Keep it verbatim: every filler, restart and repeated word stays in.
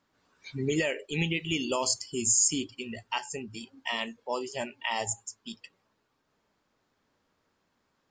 Miller immediately lost his seat in the Assembly and position as Speaker.